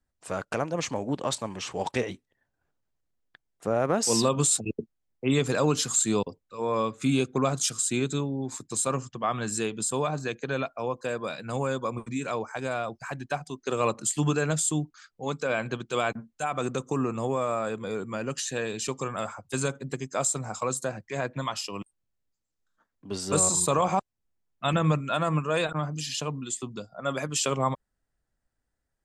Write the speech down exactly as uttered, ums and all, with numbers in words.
فالكلام ده مش موجود اصلا، مش واقعي. فبس. والله بص، هي في الاول شخصيات، هو في كل واحد شخصيته في التصرف بتبقى عامله ازاي. بس هو واحد زي كده لا، هو كيبقى ان هو يبقى مدير او حاجه او حد تحته كده غلط، اسلوبه ده نفسه. هو انت انت بتبقى تعبك ده كله ان هو ما ما يقولكش شكرا او يحفزك، انت كده اصلا خلاص ده كده هتنام على الشغل. بس بالظبط. الصراحه انا من انا من رايي انا ما بحبش الشغل بالاسلوب ده، انا بحب الشغل